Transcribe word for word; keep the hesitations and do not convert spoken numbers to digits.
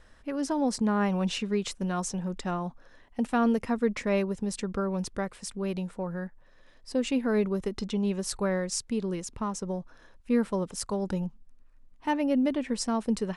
It was almost nine when she reached the Nelson Hotel and found the covered tray with Mister Berwin's breakfast waiting for her, so she hurried with it to Geneva Square as speedily as possible, fearful of a scolding. Having admitted herself into the